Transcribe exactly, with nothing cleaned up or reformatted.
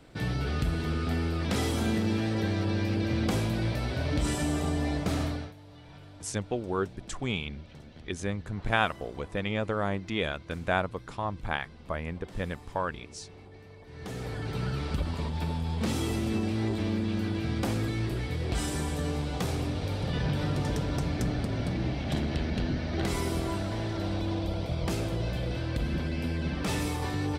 The simple word between is incompatible with any other idea than that of a compact by independent parties.